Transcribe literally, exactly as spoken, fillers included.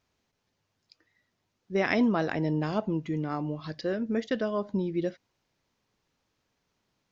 Wer einmal einen Nabendynamo hatte, möchte darauf nie wieder verzichten.